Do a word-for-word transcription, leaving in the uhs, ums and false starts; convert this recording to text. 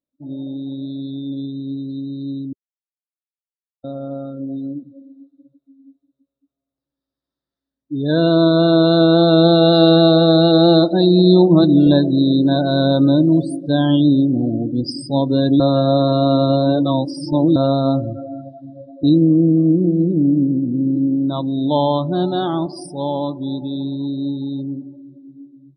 آمين آمين. يا أيها الذين آمنوا استعينوا بالصبر والصلاة إن الله مع الصابرين.